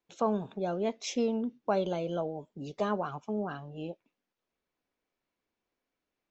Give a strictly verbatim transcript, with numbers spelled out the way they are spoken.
風又一村桂麗路而家橫風橫雨